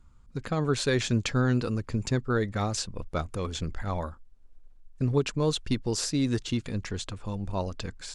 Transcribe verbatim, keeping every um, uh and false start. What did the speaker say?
The conversation turned on the contemporary gossip about those in power, in which most people see the chief interest of home politics.